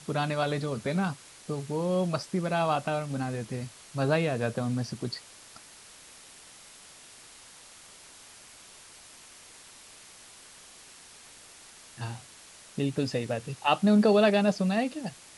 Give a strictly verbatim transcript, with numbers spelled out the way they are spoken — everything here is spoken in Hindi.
पुराने वाले जो होते हैं ना, तो वो मस्ती भरा वातावरण बना देते हैं, मज़ा ही आ जाता है उनमें से कुछ। हाँ, बिल्कुल सही बात है। आपने उनका वाला गाना सुना है क्या?